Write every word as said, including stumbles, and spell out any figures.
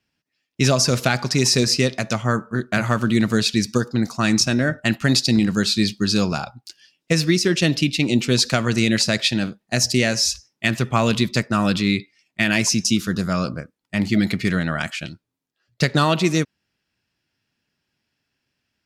He's also a faculty associate at the Harvard, at Harvard University's Berkman Klein Center and Princeton University's Brazil Lab. His research and teaching interests cover the intersection of S T S, anthropology of technology, and I C T for development and human-computer interaction. Technology